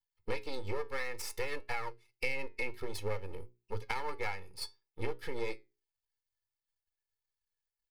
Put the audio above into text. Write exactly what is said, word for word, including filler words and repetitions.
making your brand stand out and increase revenue. With our guidance, you'll create